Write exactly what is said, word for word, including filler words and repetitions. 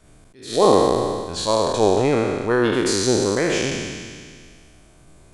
His father told him where to get his information.